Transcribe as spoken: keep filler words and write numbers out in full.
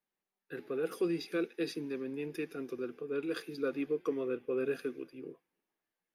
El Poder Judicial es independiente tanto del Poder Legislativo como del Poder Ejecutivo.